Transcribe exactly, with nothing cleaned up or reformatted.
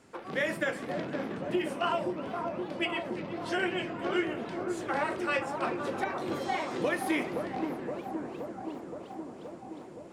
Wer ist das? Die Frau mit dem schönen grünen Smaragdhalsband. Wo ist sie?